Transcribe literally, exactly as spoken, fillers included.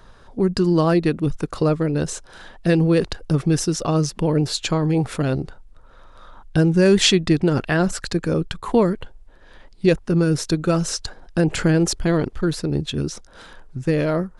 were delighted with the cleverness and wit of Missus Osborne's charming friend. And though she did not ask to go to court, yet the most august and transparent personages there